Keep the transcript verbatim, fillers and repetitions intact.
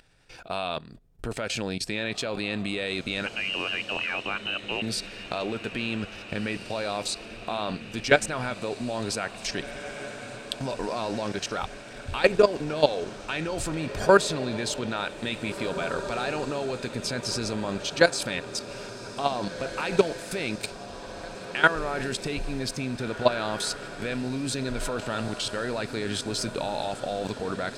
um, professional leagues, the N H L, the N B A, the N uh, lit the beam and made playoffs. Um, the Jets now have the longest active streak, uh, longest drought. I don't know. I know for me personally, this would not make me feel better, but I don't know what the consensus is amongst Jets fans. Um, but I don't think Aaron Rodgers taking this team to the playoffs, them losing in the first round, which is very likely. I just listed off all of the quarterbacks